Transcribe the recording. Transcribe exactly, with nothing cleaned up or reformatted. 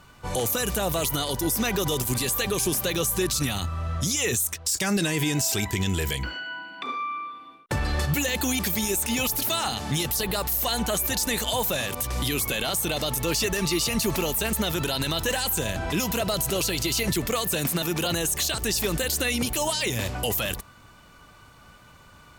Oferta ważna od ósmego do dwudziestego szóstego stycznia. Jysk! Scandinavian Sleeping and Living. Black Week w Jysk już trwa! Nie przegap fantastycznych ofert! Już teraz rabat do siedemdziesiąt procent na wybrane materace lub rabat do sześćdziesiąt procent na wybrane skrzaty świąteczne i Mikołaje. Ofert